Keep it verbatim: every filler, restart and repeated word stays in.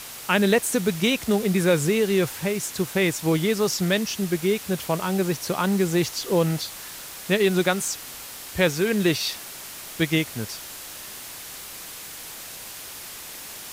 eine letzte Begegnung in dieser Serie Face to Face, wo Jesus Menschen begegnet von Angesicht zu Angesicht und ja, ihnen so ganz persönlich begegnet.